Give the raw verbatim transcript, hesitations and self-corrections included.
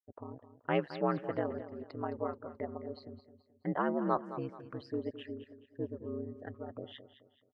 I have sworn fidelity to my work of demolition, and I will not cease to pursue the truth through the ruins and rubbish.